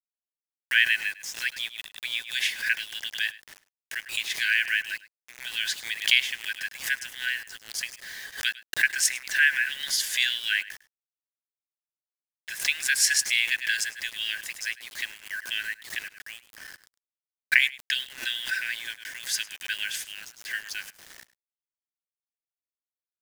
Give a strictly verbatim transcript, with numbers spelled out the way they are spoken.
right? And it's like you, you wish you had a little bit from each guy, right? Like Miller's communication with the defensive line and some of those things. But at the same time, I almost feel like the things that Sistiega doesn't do well are things that you can work on and you can improve. I don't know how you improve some of Miller's flaws in terms of